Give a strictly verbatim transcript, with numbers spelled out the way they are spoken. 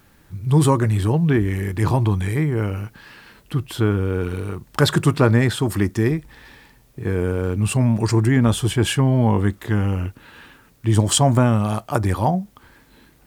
Nous organisons des, des randonnées euh, toute, euh, presque toute l'année, sauf l'été. Euh, nous sommes aujourd'hui une association avec, euh, disons, cent vingt adhérents.